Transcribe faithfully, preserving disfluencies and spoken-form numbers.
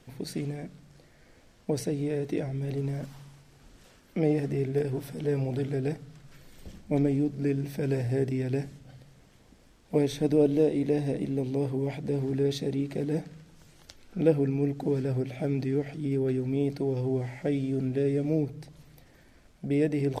أنفسنا وسيئات أعمالنا، من يهده الله فلا مضل له ومن يضلل فلا هادي له، وأشهد أن لا إله إلا الله وحده لا شريك له، له الملك وله الحمد، يحيي ويميت وهو حي لا يموت، بيده